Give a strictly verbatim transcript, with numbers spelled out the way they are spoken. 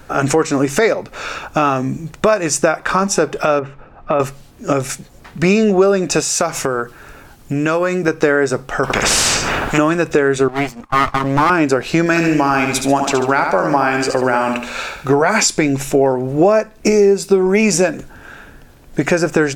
unfortunately failed. Um, but it's that concept of of of being willing to suffer, knowing that there is a purpose, knowing that there is a reason. Our, our minds, our human minds, want to wrap our minds around grasping for what is the reason. Because if there's